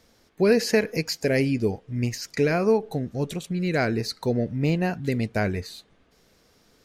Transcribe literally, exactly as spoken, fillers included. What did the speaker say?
Puede ser extraído mezclado con otros minerales como mena de metales.